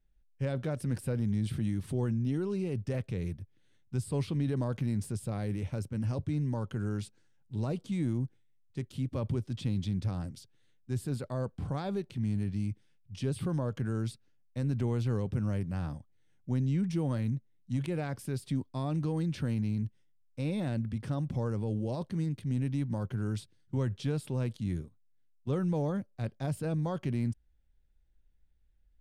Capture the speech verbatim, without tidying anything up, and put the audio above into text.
Hey, I've got some exciting news for you. For nearly a decade, the Social Media Marketing Society has been helping marketers like you to keep up with the changing times. This is our private community just for marketers, and the doors are open right now. When you join, you get access to ongoing training and become part of a welcoming community of marketers who are just like you. Learn more at S M Marketing.